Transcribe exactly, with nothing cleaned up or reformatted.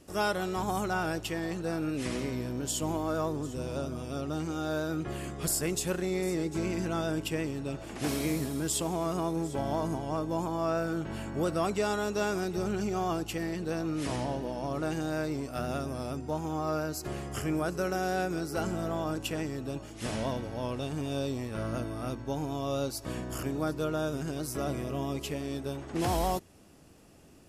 غارنا لكن يمسو يودر حسين شريقي راكيد يمسو البابا وذا قرد دنيا كيد نوالي أباس خين ودرم زهرا كيد نوالي أباس خين ودرم زهرا كيد